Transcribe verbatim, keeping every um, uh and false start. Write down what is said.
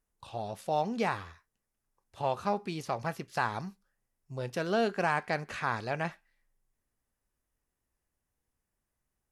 ขอฟ้องหย่าพอเข้าปีสองพันสิบสามเหมือนจะเลิกรากันขาดแล้วนะ